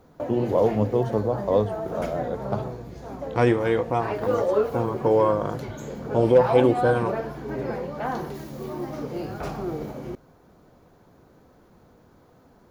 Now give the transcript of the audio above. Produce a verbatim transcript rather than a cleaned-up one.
طول، وأول ما توصل بقى خلاص بتبقى ارتحت. ايوه ايوه فاهمك عامة. فاهمك، هو موضوع حلو فعلا.